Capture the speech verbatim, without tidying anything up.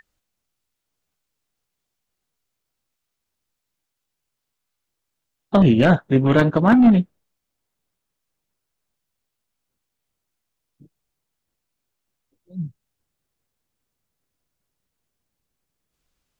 Oh iya, liburan kemana nih?